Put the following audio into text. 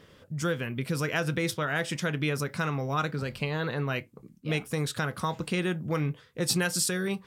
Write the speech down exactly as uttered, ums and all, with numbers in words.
driven, because like as a bass player I actually try to be as like kind of melodic as I can and like yeah. make things kind of complicated when it's necessary,